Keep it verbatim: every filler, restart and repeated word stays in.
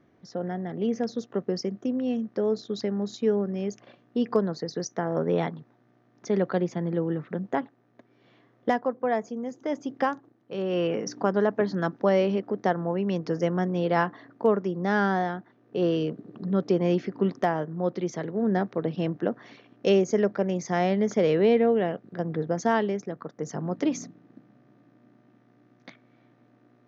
La persona analiza sus propios sentimientos, sus emociones y conoce su estado de ánimo. Se localiza en el lóbulo frontal. La corporal sinestésica eh, es cuando la persona puede ejecutar movimientos de manera coordinada, eh, no tiene dificultad motriz alguna, por ejemplo. Eh, se localiza en el cerebelo, ganglios basales, la corteza motriz.